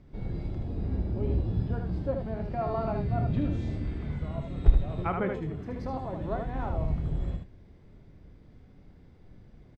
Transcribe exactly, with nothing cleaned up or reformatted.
Well, you jerk the stick, man. It's got a lot of, a lot of juice. I bet you. It takes off like right now, though.